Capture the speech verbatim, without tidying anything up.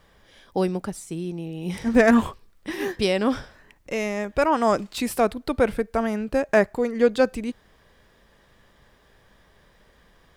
O i mocassini. È vero. Pieno. Eh, però no, ci sta tutto perfettamente. Ecco, gli oggetti di...